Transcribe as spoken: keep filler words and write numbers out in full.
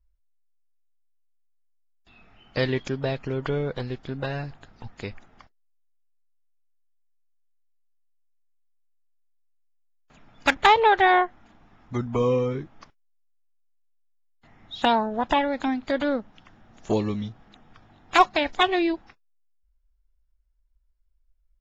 A little back, loader, a little back. Okay. Goodbye, loader. Goodbye. So, what are we going to do? Follow me. Okay, follow you.